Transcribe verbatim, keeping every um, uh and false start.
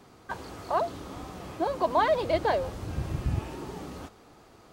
あ、なんか前に出たよ。